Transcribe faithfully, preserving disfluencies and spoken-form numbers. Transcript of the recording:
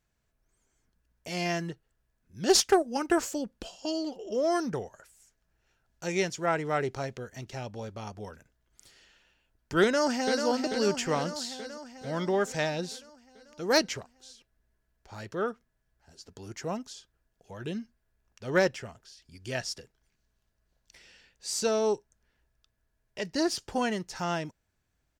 And Mister Wonderful Paul Orndorff against Rowdy Roddy Piper and Cowboy Bob Orton. Bruno has Bruno on the blue trunks. Orndorff has the red trunks. Piper has the blue trunks. Orton, the red trunks. You guessed it. So, at this point in time,